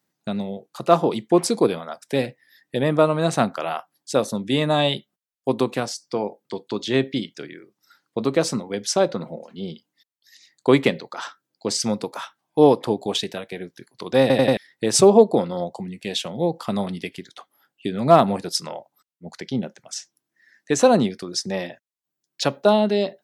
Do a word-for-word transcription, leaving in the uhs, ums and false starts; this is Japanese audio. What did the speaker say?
あの片方一方通行ではなくて、メンバーの皆さんから実はその ビーエヌアイポッドキャストドットジェーピー というポッドキャストのウェブサイトの方にご意見とかご質問とかを投稿していただけるということで、双方向のコミュニケーションを可能にできるというのがもう一つの目的になっています。で、さらに言うとですね、チャプターで